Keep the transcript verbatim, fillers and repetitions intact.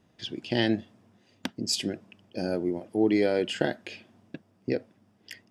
because we can. Instrument, uh, we want audio track. Yep.